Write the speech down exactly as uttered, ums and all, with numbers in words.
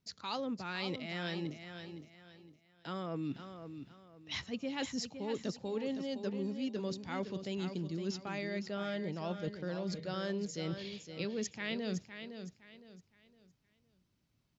Columbine, Columbine and, and, and um um like it has this like quote the quote in it, the movie, the most powerful thing you can do is fire a gun, and all of the colonel's guns, and it was kind of kind of kind of